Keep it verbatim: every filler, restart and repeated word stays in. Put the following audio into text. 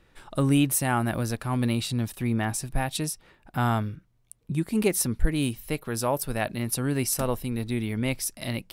a lead sound that was a combination of three massive patches, um, you can get some pretty thick results with that, and it's a really subtle thing to do to your mix, and it